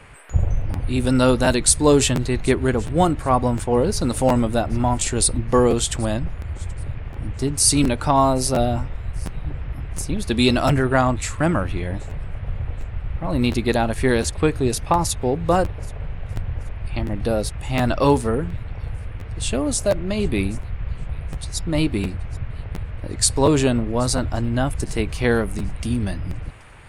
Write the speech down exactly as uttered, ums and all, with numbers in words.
Even though that explosion did get rid of one problem for us in the form of that monstrous Burroughs twin, it did seem to cause, uh, seems to be an underground tremor here. Probably need to get out of here as quickly as possible, but the camera does pan over to show us that maybe, just maybe, that explosion wasn't enough to take care of the demon.